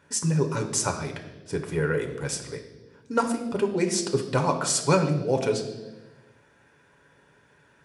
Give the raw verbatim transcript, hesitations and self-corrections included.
"Snow outside," said Vera impressively. "Nothing but a waste of dark, swirling waters."